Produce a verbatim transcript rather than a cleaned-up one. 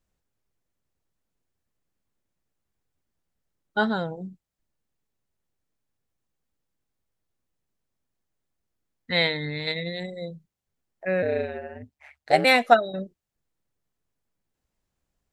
Aham.อ่าเออก็เนี่ยความ